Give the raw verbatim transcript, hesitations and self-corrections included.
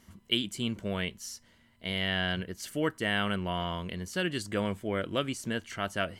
eighteen points, and it's fourth down and long, and instead of just going for it, Lovie Smith trots out